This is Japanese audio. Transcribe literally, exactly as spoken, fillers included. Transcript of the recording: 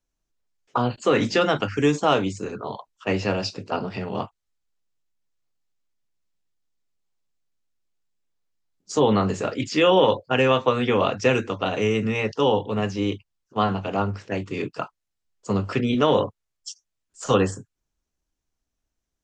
あ、そう、一応なんかフルサービスの会社らしくて、あの辺は。そうなんですよ。一応、あれはこの要は ジャル とか エーエヌエー と同じ、まあなんかランク帯というか、その国の、そうです。